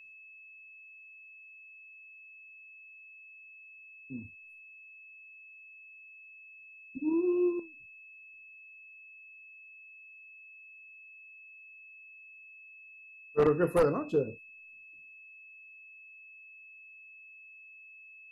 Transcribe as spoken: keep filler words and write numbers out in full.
Mm. ¿Pero qué fue de noche?